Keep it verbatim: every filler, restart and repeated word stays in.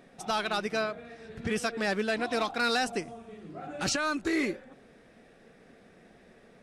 agar adika pirisak me avilla ina te rokran lasti Ashanti